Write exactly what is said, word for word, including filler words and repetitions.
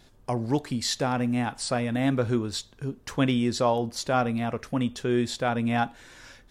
a rookie starting out, say an Amber who was twenty years old, starting out, or twenty-two, starting out,